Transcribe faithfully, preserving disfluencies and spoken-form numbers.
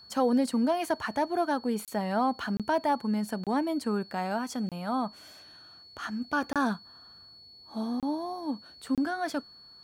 저 오늘 종강에서 바다 보러 가고 있어요. 밤바다 보면서 뭐 하면 좋을까요? 하셨네요. 밤바다. 어, 종강하셨,